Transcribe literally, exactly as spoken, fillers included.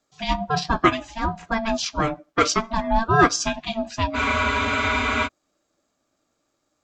Luego su aparición fue mensual, pasando luego a ser quincenal.